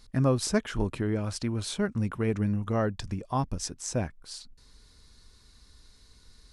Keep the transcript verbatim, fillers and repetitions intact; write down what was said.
and though sexual curiosity was certainly greater in regard to the opposite sex.